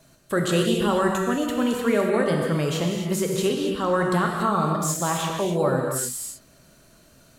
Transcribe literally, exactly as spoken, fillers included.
For J D Power twenty twenty-three award information, visit j d power dot com slash awards.